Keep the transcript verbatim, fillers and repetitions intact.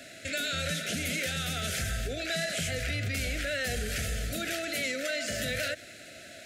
نار الكياس وما الحبيب مالو قولوا لي واش